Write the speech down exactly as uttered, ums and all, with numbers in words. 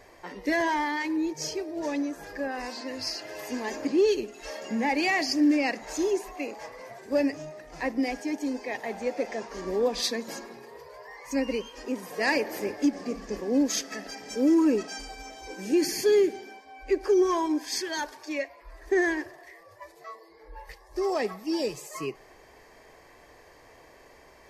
Да, ничего не скажешь. Смотри, наряженные артисты. Вон одна тетенька одета как лошадь. Смотри, и зайцы, и петрушка. Ой, весы, и клоун в шапке. Ха. Кто весит?